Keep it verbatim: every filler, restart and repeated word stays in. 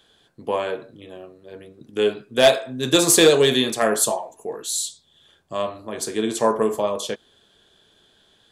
But, you know, I mean, the that it doesn't stay that way the entire song, of course. Um, like I said, get a guitar profile, check